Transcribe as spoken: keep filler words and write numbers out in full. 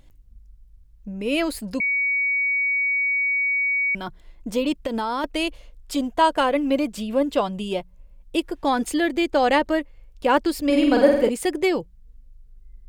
में उस दुखै च रौह्न्नां जेह्ड़ी तनाऽ ते चिंता कारण मेरे जीवन च औंदी ऐ। इक कौंसलर दे तौरै पर, क्या तुस मेरी मदद करी सकदे ओ?